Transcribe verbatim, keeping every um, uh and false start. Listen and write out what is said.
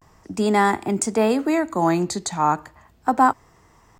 Dina, and today we are going to talk about